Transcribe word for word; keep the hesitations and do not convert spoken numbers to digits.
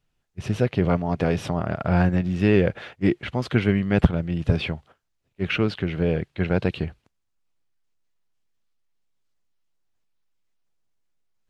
Et c'est ça qui est vraiment intéressant à, à analyser. Et je pense que je vais m'y mettre à la méditation. C'est quelque chose que je vais, que je vais attaquer.